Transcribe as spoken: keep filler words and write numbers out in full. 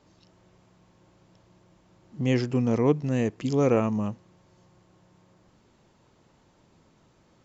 международная пилорама